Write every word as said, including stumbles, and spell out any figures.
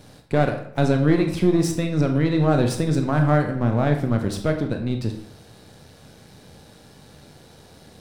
God, as I'm reading through these things, I'm reading, wow, there's things in my heart, in my life, in my perspective that need to